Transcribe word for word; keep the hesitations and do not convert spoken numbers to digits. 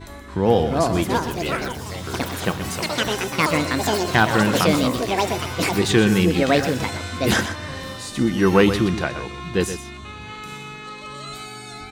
Roll so we get to the end. Killing someone. Catherine, I'm sorry. They should have named you. You're way too entitled. You're way too entitled. This